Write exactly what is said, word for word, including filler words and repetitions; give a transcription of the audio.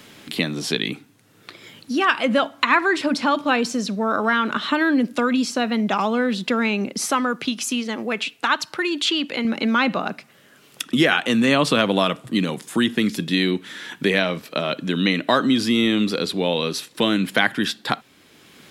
Kansas City. Yeah, the average hotel prices were around one hundred thirty-seven dollars during summer peak season, which that's pretty cheap in in my book. Yeah, and they also have a lot of, you know, free things to do. They have uh, their main art museums as well as fun factory st-